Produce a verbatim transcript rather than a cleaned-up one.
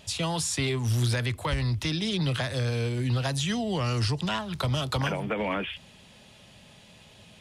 C'est, vous avez quoi, une télé, une, euh, une radio, un journal? Comment, comment... Alors, nous avons un...